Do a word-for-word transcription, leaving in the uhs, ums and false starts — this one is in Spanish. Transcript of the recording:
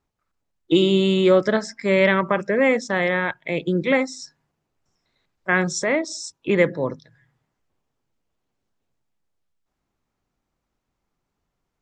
Y otras que eran aparte de esa era eh, inglés, francés y deporte.